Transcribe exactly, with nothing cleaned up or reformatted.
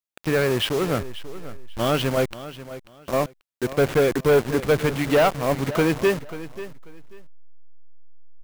accélérer les choses. Hein, j'aimerais hein, le préfet, le préfet, le préfet du Gard, hein, vous le connaissez?